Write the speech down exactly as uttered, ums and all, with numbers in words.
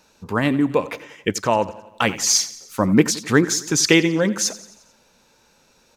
brand new book. It's called Ice, From Mixed Drinks to Skating Rinks.